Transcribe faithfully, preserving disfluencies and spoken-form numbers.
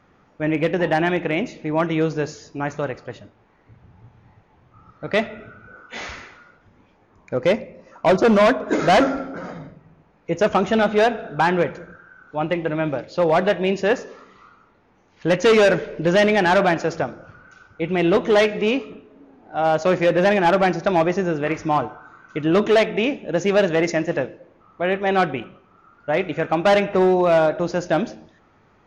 when we get to the dynamic range, we want to use this noise floor expression. Okay? Okay. Also note that it's a function of your bandwidth. One thing to remember. So what that means is, let's say you're designing a narrowband system. It may look like the, uh, so if you're designing a narrowband system, obviously this is very small. It will look like the receiver is very sensitive, but it may not be, right? If you're comparing two, uh, two systems,